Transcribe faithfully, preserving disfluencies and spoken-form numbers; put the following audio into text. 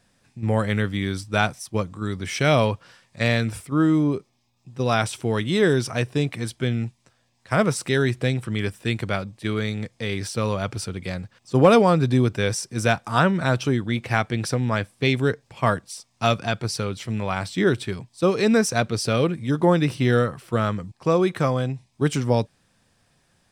more interviews. That's what grew the show. And through the last four years, I think it's been kind of a scary thing for me to think about doing a solo episode again. So what I wanted to do with this is that I'm actually recapping some of my favorite parts of episodes from the last year or two. So in this episode, you're going to hear from Chloe Cohen, Richard Valtr,